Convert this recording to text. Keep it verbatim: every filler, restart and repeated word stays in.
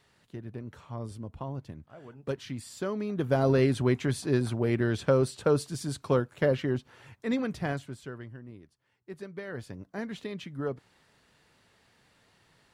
and cosmopolitan. I wouldn't. But she's so mean to valets, waitresses, waiters, hosts, hostesses, clerks, cashiers, anyone tasked with serving her needs. It's embarrassing. I understand she grew up